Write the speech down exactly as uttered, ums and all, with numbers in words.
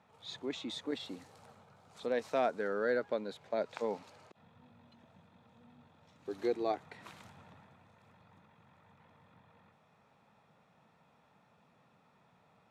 Squishy, squishy. That's what I thought. They were right up on this plateau. For good luck.